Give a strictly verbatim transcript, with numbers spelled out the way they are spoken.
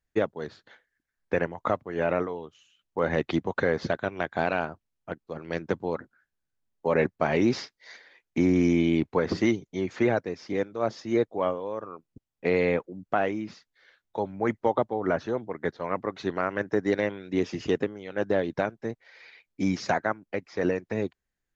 pues tenemos que apoyar a los pues equipos que sacan la cara actualmente por, por el país. Y pues sí, y fíjate, siendo así Ecuador eh, un país con muy poca población, porque son aproximadamente, tienen diecisiete millones de habitantes y sacan excelentes equipos